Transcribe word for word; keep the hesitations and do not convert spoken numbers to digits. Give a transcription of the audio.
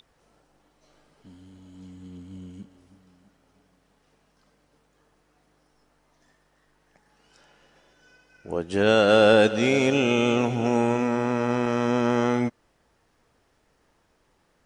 وجادلهم